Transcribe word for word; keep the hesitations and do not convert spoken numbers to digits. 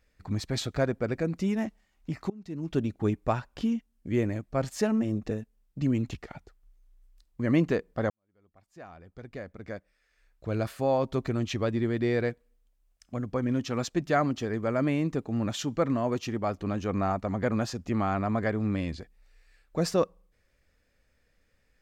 Come spesso accade per le cantine, il contenuto di quei pacchi viene parzialmente dimenticato. Ovviamente parliamo a livello parziale, perché? Perché quella foto che non ci va di rivedere, quando poi meno ce l'aspettiamo, ci arriva alla mente come una supernova e ci ribalta una giornata, magari una settimana, magari un mese. Questo